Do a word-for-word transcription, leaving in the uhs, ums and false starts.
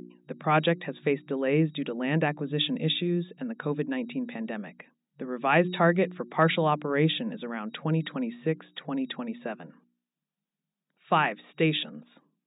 The project has faced delays due to land acquisition issues and the COVID nineteen pandemic. The revised target for partial operation is around twenty twenty-six to twenty twenty-seven. Five stations.